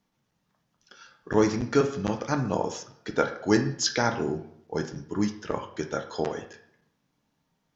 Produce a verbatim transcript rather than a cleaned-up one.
Roedd hi'n gyfnod anodd gyda'r gwynt garw oedd yn brwydro gyda'r coed.